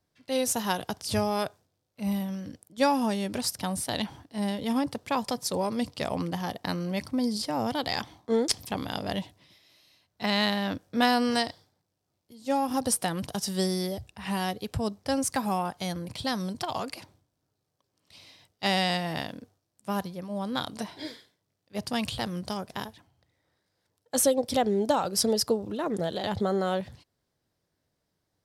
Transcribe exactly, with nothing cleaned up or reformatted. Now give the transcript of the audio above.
Det är ju så här att jag, eh, jag har ju bröstcancer. Eh, jag har inte pratat så mycket om det här än, men jag kommer göra det mm. framöver. Eh, men jag har bestämt att vi här i podden ska ha en klämdag eh, varje månad. Vet du vad en klämdag är? Alltså en klämdag som i skolan eller att man har...